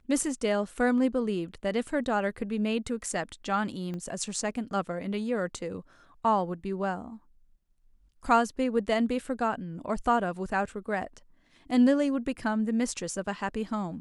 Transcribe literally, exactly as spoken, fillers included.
Missus Dale firmly believed that if her daughter could be made to accept John Eames as her second lover in a year or two, all would be well. Crosbie would then be forgotten or thought of without regret, and Lily would become the mistress of a happy home,